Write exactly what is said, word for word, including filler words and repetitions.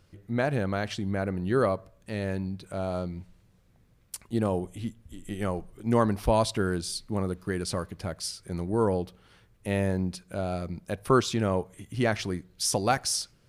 met him. I actually met him in Europe, and um, you know, he, you know, Norman Foster is one of the greatest architects in the world, and um, at first, you know, he actually selects